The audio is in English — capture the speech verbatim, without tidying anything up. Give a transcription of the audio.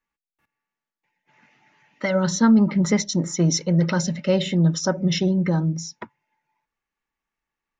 There are some inconsistencies in the classification of submachine guns.